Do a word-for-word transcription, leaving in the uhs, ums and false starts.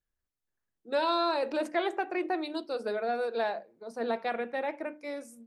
No, Tlaxcala está a treinta minutos, de verdad, la, o sea, la carretera creo que es